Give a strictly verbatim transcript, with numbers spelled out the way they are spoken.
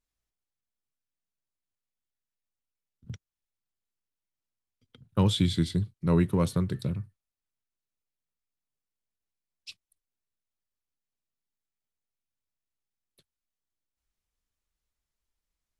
Oh, sí, sí, sí. La ubico bastante, claro.